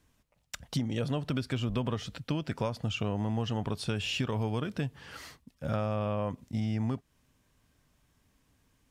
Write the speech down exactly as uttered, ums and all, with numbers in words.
Тім, я знов тобі скажу, добре, що ти тут, і класно, що ми можемо про це щиро говорити. І ми